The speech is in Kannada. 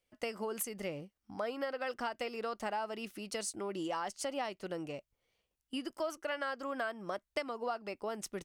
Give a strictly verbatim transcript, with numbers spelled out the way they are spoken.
ಖಾತೆಗ್ ಹೋಲ್ಸಿದ್ರೆ ಮೈನರ್‌ಗಳ್ ಖಾತೆಲಿರೋ ಥರಾವರಿ ಫೀಚರ್ಸ್ ನೋಡಿ ಆಶ್ಚರ್ಯ ಆಯ್ತು ನಂಗೆ. ಇದ್ಕೋಸ್ಕರನಾದ್ರೂ ನಾನ್ ಮತ್ತೆ ಮಗುವಾಗ್ಬೇಕು ಅನ್ಸ್ಬಿಡ್ತು.